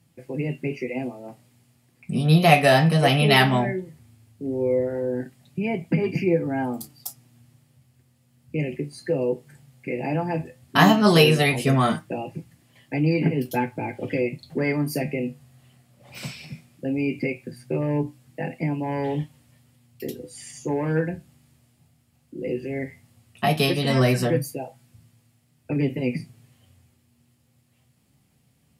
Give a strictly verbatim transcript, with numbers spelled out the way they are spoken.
Well, he had Patriot ammo, though. You need that gun, because I need ammo. Or... He had Patriot rounds. He had a good scope. Okay, I don't have... I have a laser if you want. Stuff. I need his backpack. Okay, wait one second. Let me take the scope, that ammo. There's a sword. Laser. I gave you the laser. Good stuff. Okay, thanks.